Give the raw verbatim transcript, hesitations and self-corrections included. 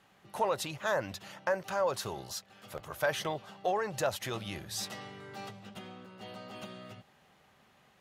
quality hand and power tools for professional or industrial use.